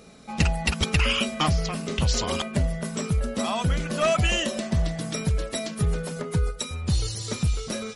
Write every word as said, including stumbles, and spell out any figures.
Asante sana.